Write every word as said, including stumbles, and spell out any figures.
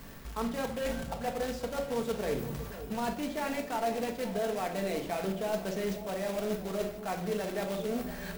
आमचे अपडेट आपल्यापर्यंत सतत पोहोचत राहील। मातीच्या आणि कारागिराचे दर वाढल्याने शाडूच्या तसेच पर्यावरण पूरक कागदी लगद्यापासून